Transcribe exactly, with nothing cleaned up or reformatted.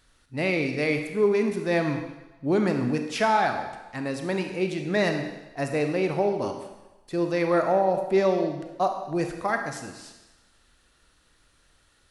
Nay, they threw into them women with child, and as many aged men as they laid hold of, till they were all filled up with carcasses.